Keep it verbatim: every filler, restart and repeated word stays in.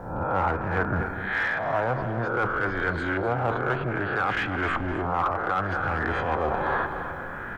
Ayats Ministerpräsident Söder hat wöchentliche Abschiebeflüge nach Afghanistan gefordert.